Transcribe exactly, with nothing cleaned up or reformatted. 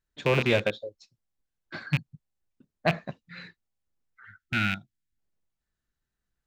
छोड़ दिया था शायद से। हाँ।